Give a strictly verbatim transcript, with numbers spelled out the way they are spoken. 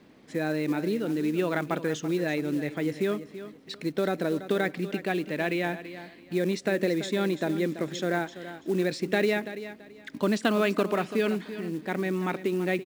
ciudad de Madrid, donde vivió gran parte de su vida y donde falleció, escritora, traductora, crítica literaria, guionista de televisión y también profesora universitaria. Con esta nueva incorporación, Carmen Martín Gaite